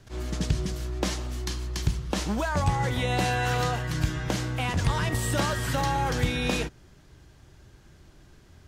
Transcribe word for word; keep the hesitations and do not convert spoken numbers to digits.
Where are you? And I'm so sorry.